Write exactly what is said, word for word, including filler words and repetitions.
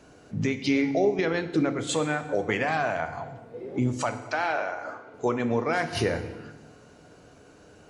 de que obviamente una persona operada, infartada, con hemorragia,